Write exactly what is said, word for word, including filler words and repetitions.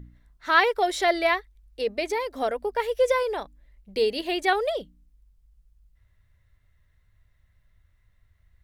ହାଏ କୌଶଲ୍ୟା, ଏବେ ଯାଏଁ ଘରକୁ କାହିଁକି ଯାଇନ? ଡେରି ହେଇଯାଉନି?